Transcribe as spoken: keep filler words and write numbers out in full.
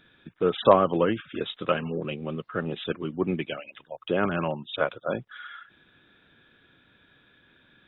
the sigh of relief yesterday morning when the Premier said we wouldn't be going into lockdown, and on Saturday.